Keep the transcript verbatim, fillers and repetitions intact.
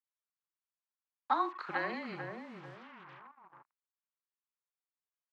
아 그래?